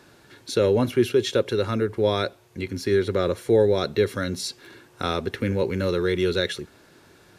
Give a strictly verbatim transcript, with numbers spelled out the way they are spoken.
So once we switched up to the one hundred watt, you can see there's about a four watt difference uh, between what we know the radio is actually.